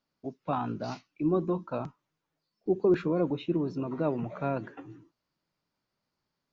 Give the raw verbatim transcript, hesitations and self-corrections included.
gupanda imodoka kuko bishobora gushyira ubuzima bwabo mu kaga